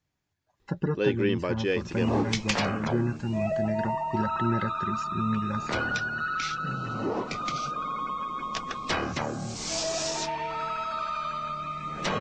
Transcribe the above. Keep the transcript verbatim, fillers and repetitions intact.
Lady Green by G A together. Jonathan Montenegro y la primera actriz Mimi Lazo.